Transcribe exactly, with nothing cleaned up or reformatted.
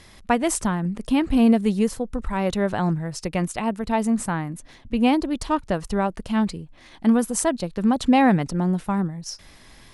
By this time, the campaign of the youthful proprietor of Elmhurst against advertising signs began to be talked of throughout the county, and was the subject of much merriment among the farmers.